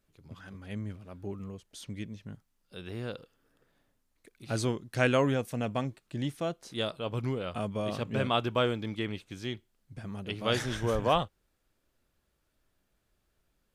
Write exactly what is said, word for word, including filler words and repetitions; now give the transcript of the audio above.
gemacht hat. Miami war da bodenlos, bis zum geht nicht mehr. Der, also Kyle Lowry hat von der Bank geliefert. Ja, aber nur er. Aber, ich habe ja. Bam Adebayo in dem Game nicht gesehen. Bam Adebayo. Ich weiß nicht, wo er war.